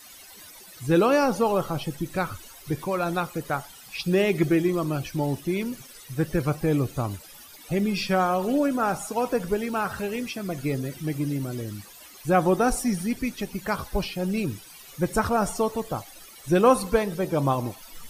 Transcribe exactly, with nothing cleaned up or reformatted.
זה לא יעזור לך שתיקח בכל ענף את השני הגבלים המשמעותיים ותבטל אותם. הם יישארו עם העשרות הגבלים האחרים שמגינים עליהם. זה עבודה סיזיפית שתיקח פה שנים, וצריך לעשות אותה. זה לא זבנג וגמרנו.